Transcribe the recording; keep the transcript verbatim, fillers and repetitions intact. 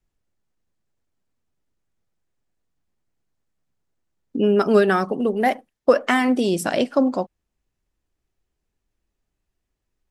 Ừ, mọi người nói cũng đúng đấy. Hội An thì sẽ không có